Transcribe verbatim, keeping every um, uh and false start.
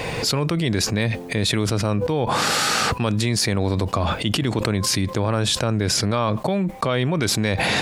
その時にですね、白草さんと、まあ、人生のこととか生きることについてお話ししたんですが、今回もですね